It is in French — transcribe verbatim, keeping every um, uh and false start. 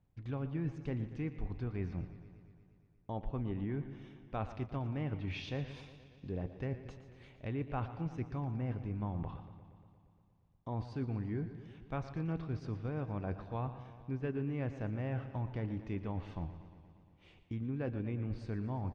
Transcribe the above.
Glorieuse qualité pour deux raisons. En premier lieu, parce qu'étant mère du chef, de la tête, elle est par conséquent mère des membres. En second lieu, parce que notre Sauveur, en la croix, nous a donné à sa mère en qualité d'enfant. Il nous l'a donné non seulement en